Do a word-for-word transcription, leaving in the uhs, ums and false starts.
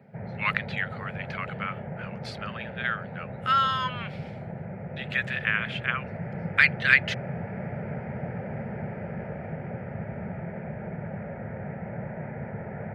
Walk into your car, they talk about how it's smelling in there, or no? Um... You get the ash out? I... I...